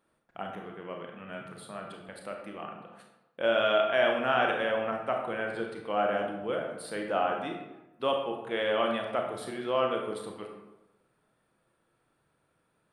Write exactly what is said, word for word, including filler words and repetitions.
anche perché vabbè, non è il personaggio che sta attivando. Uh, è, un è un attacco energetico area due, sei dadi. Dopo che ogni attacco si risolve, questo per